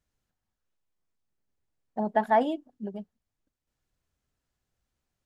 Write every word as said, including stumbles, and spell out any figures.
انت متخيل بجد؟